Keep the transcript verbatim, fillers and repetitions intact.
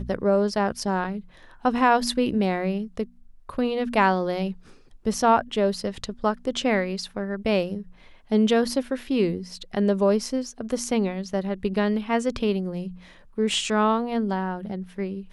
that rose outside, of how sweet Mary, the Queen of Galilee, besought Joseph to pluck the cherries for her babe, and Joseph refused, and the voices of the singers that had begun hesitatingly grew strong and loud and free.